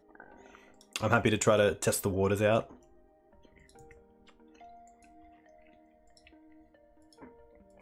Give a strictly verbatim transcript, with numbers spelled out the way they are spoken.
I'm happy to try to test the waters out.